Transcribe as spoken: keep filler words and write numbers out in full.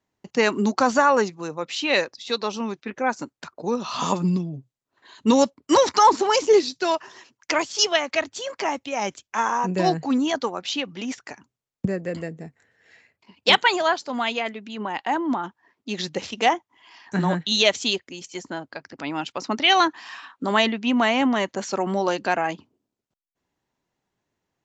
Это, ну, казалось бы, вообще всё должно быть прекрасно. Такое говно. Ну вот, ну, в том смысле, что красивая картинка опять, а Да. толку нету вообще близко. Да-да-да-да. Я И поняла, что моя любимая Эмма, их же дофига, но Ага. и я все их, естественно, как ты понимаешь, посмотрела, но моя любимая Эмма- это Саромола Эгарай.